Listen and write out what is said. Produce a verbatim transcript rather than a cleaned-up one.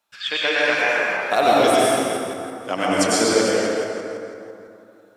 Schön, dass ihr da seid. Hallo. Wir haben uns